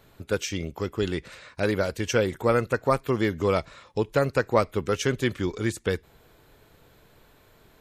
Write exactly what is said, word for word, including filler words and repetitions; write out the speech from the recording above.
quelli arrivati, cioè il quarantaquattro virgola ottantaquattro per cento in più rispetto